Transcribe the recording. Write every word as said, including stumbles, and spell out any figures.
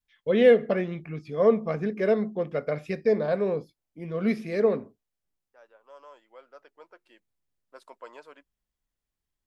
Oye, para inclusión, fácil que eran contratar siete enanos y no lo hicieron. Ya, ya, no, no, igual date cuenta que las compañías ahorita